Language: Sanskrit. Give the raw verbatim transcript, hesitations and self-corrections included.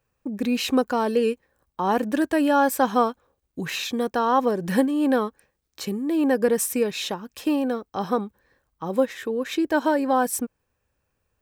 ग्रीष्मकाले आर्द्रतया सह उष्णतावर्धनेन चेन्नैनगरस्य शाखेन अहम् अवशोषितः इवास्मि।